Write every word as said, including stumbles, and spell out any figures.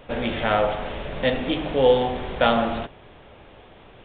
that we have an equal balance